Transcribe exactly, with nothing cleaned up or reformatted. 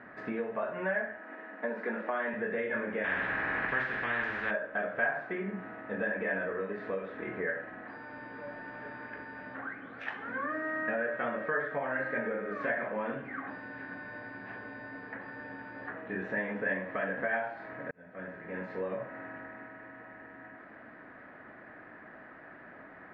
steel button there, and it's going to find the datum again. First it finds it at, at a fast speed, and then again at a really slow speed here. Now that it found the first corner, it's going to go to the second one. Do the same thing, find it fast, and then finds it again slow.